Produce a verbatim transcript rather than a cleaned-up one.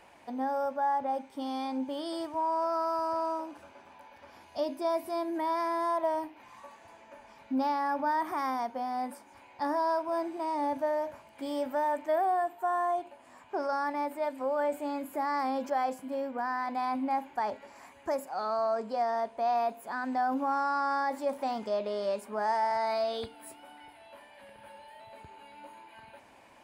I know, but I can't be wrong. It doesn't matter now what happens. I would never give up the fight, as long as a voice inside tries to run and the fight. Place all your bets on the ones you think it is right.